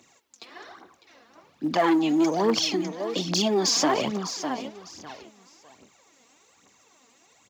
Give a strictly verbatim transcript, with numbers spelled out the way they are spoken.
Даня Милохин и Дина Саева.